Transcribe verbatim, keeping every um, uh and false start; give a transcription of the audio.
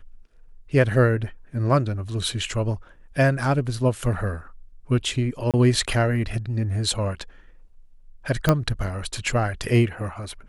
He had heard in London of Lucy's trouble, and out of his love for her, which he always carried hidden in his heart, had come to Paris to try to aid her husband.